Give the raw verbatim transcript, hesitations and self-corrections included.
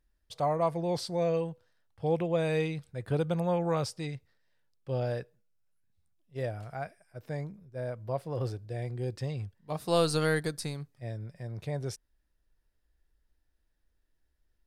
Started off a little slow, pulled away. They could have been a little rusty, but yeah, I, I think that Buffalo is a dang good team. Buffalo is a very good team. And and Kansas